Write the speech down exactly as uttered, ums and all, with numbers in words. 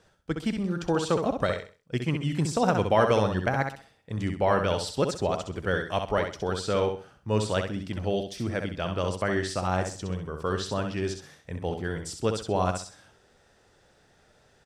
but keeping your torso upright. Like you can, you can still have a barbell on your back and do barbell split squats with a very upright torso. Most likely you can hold two heavy dumbbells by your sides, doing reverse lunges and Bulgarian split squats.